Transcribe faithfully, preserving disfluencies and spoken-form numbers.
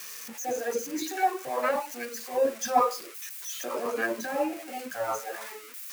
Це з російського по-англійському джокі, що означає приказування.